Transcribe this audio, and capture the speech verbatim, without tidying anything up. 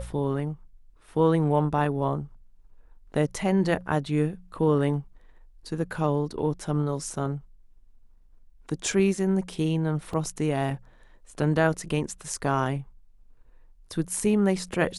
falling, falling one by one, their tender adieu calling to the cold autumnal sun. The trees in the keen and frosty air stand out against the sky. 'Twould seem they stretch